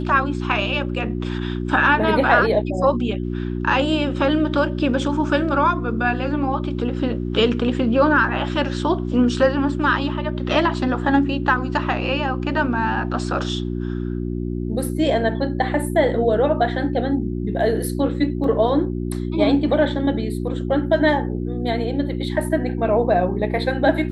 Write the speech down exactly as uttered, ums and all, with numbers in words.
تعويذ حقيقية بجد. ما هي فأنا دي بقى حقيقة عندي فعلا. فوبيا. أي فيلم تركي بشوفه فيلم رعب بقى لازم أوطي التلف... التلفزيون على آخر صوت، مش لازم أسمع أي حاجة بتتقال عشان لو فعلا في تعويذة حقيقية أو كده ما تأثرش. بصي انا كنت حاسه هو رعب عشان كمان بيبقى يذكر فيه القران. يعني انت بره عشان ما بيذكرش القران، فانا يعني ايه ما تبقيش حاسه انك مرعوبه قوي، لكن عشان بقى في